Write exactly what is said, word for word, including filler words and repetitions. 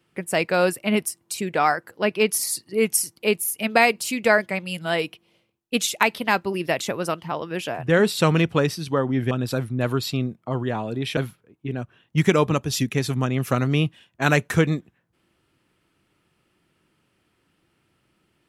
Psychos, and it's too dark. Like it's it's it's and by too dark I mean like it's I cannot believe that shit was on television. There's so many places where we've been is I've never seen a reality show. I've, you know, you could open up a suitcase of money in front of me and I couldn't